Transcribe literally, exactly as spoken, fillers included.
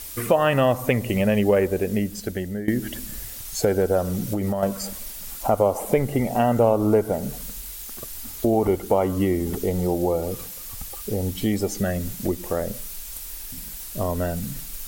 refine our thinking in any way that it needs to be moved, so that um, we might have our thinking and our living ordered by you in your word. In Jesus' name we pray. Amen.